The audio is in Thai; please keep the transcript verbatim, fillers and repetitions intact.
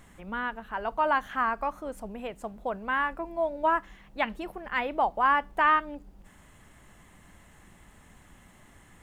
มากอะค่ะแล้วก็ราคาก็คือสมเหตุสมผลมากก็งงว่าอย่างที่คุณไอซ์บอกว่าจ้าง